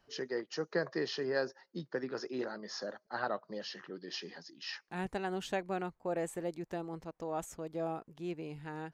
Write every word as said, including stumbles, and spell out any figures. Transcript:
költségeik csökkentéséhez, így pedig az élelmiszer árak mérséklődéséhez is. Általánosságban akkor ezzel együtt elmondható az, hogy a gé vé há